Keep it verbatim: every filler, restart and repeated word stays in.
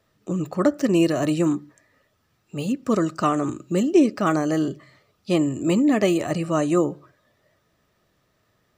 உன் குடத்து நீர் அறியும் மெய்ப்பொருள் காணும் மெல்லிய காணலில் என் மென்னடை அறிவாயோ?